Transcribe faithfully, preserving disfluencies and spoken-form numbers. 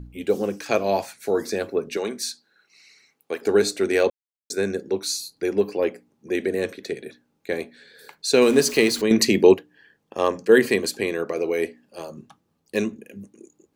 You don't want to cut off, for example, at joints, like the wrist or the elbow. Then it looks they look like they've been amputated. Okay, so in this case, Wayne Thiebaud, um, very famous painter, by the way, um, and